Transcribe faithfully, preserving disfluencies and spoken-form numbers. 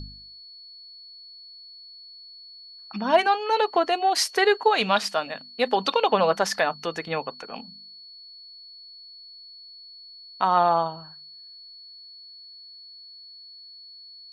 周りの女の子でもしてる子はいましたね。やっぱ男の子の方が確かに圧倒的に多かったかも。ああ。